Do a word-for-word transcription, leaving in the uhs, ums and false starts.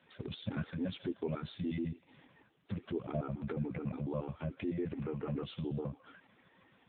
Seterusnya akhirnya spekulasi, berdoa, mudah-mudahan Allah hadir, mudah-mudahan Rasulullah